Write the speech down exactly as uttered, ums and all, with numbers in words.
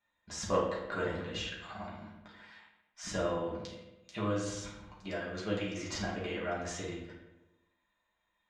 spoke good English. Um, so it was, yeah, it was really easy to navigate around the city.